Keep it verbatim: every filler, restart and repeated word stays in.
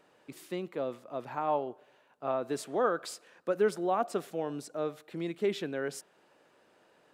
think of, of how uh, this works, but there's lots of forms of communication. There is